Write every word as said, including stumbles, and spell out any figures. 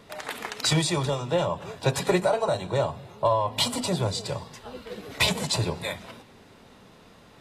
지훈 씨 오셨는데요. 저 특별히 다른 건 아니고요. 어, 피트 체조 하시죠? 피트 체조. 네.